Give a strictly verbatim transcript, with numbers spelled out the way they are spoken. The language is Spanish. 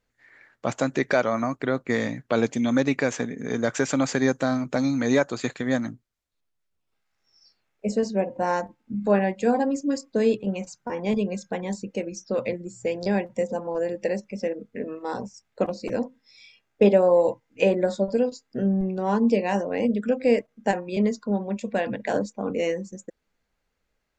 Bastante caro, ¿no? Creo que para Latinoamérica seri- el acceso no sería tan, tan inmediato si es que vienen. Eso es verdad. Bueno, yo ahora mismo estoy en España y en España sí que he visto el diseño, el Tesla Model tres, que es el, el más conocido, pero eh, los otros mm, no han llegado, ¿eh? Yo creo que también es como mucho para el mercado estadounidense.